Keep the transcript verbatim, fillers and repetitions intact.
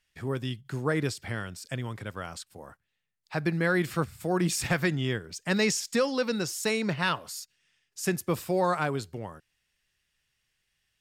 who are the greatest parents anyone could ever ask for, have been married for forty-seven years, and they still live in the same house since before I was born.